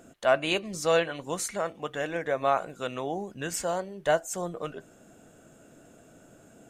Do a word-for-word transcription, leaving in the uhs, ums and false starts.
Daneben sollen in Russland Modelle der Marken Renault, Nissan, Datsun und